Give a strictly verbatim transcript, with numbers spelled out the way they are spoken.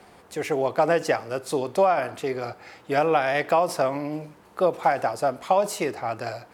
就是我刚才讲的阻断这个原来高层各派打算抛弃他的